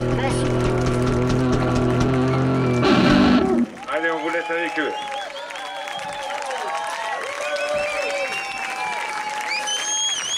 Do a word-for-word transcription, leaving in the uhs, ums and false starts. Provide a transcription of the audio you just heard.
Allez, on vous laisse avec eux.